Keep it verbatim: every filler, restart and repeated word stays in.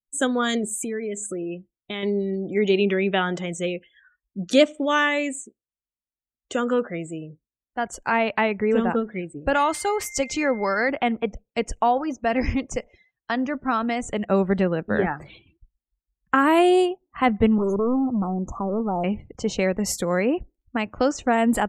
someone seriously and you're dating during Valentine's Day, gift wise, don't go crazy. That's I, I agree don't with that. Don't go crazy. But also stick to your word, and it it's always better to under promise and over deliver. Yeah. I have been waiting my entire life to share this story. My close friends at